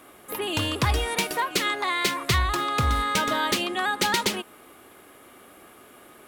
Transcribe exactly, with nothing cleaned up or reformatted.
See, are you the top?